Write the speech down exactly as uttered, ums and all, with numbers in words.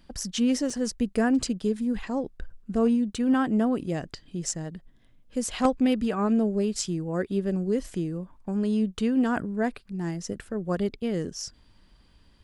Perhaps Jesus has begun to give you help, though you do not know it yet, he said. His help may be on the way to you or even with you, only you do not recognize it for what it is.